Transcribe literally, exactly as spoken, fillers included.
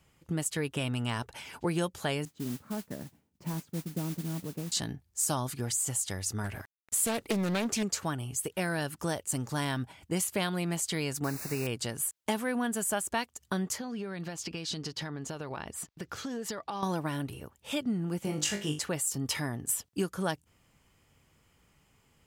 mystery gaming app where you'll play as June Parker, tasked with a daunting obligation: solve your sister's murder. Set in the nineteen twenties, the era of glitz and glam, this family mystery is one for the ages. Everyone's a suspect until your investigation determines otherwise. The clues are all around you, hidden within tricky twists and turns. You'll collect